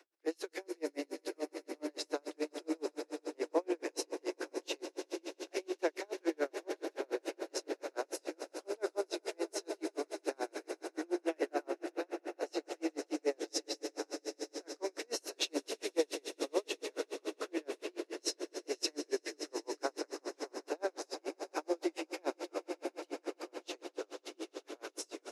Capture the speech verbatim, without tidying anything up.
Questo cambiamento non è stato introdotto nelle nuove versioni concili, ha intaccato il rapporto tra le diverse nazioni con la conseguenza di portare l'una e l'altra a seguire diversi stati. La conquista scientifica e tecnologica con cui la Fides è sempre più provocata a confrontarsi ha modificato l'antico concetto di razio.